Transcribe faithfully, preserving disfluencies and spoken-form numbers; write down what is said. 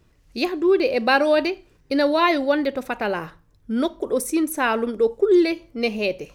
yahdude e barode ina wawi wonde to fatala nokku ɗo Sine Saloum ɗo kulle nehete